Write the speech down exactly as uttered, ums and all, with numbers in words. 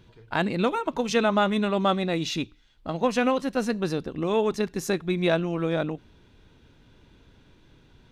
אני לא מהמקום של המאמין או לא מאמין האישי. במקום שאני לא רוצה להתעסק בזה יותר. לא רוצה להתעסק באם יעלו או לא יעלו.